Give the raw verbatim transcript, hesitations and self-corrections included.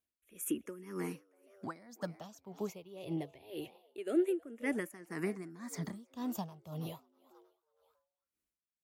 Necesito una güey. Where's the best pupusería in the Bay? ¿Y dónde encontrar la salsa verde más rica en San Antonio?